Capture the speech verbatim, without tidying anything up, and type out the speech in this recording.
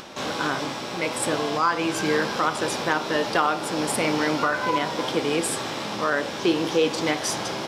Um, makes it a lot easier process without the dogs in the same room barking at the kitties or being caged next